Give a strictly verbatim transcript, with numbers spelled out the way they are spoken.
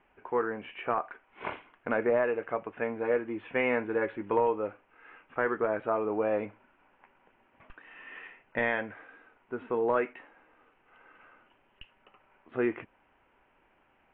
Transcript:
the quarter inch chuck. And I've added a couple things. I added these fans that actually blow the fiberglass out of the way. And this little light, so you can